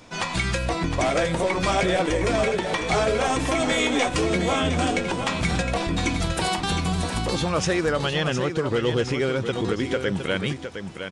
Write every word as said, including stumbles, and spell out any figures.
Para informar y alegrar a la familia cubana. Son las seis de la mañana en nuestro reloj. Sigue delante tu revista tempranita.